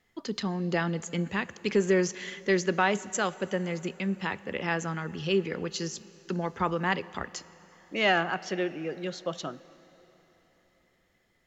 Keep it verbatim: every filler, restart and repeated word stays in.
to tone down its impact, because there's there's the bias itself, but then there's the impact that it has on our behavior, which is the more problematic part. Yeah, absolutely. You're, you're spot on.